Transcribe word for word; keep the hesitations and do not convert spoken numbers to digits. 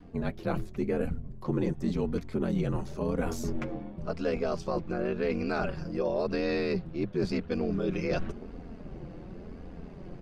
Kraftigare kommer inte jobbet kunna genomföras. Att lägga asfalt när det regnar, ja det är i princip en omöjlighet.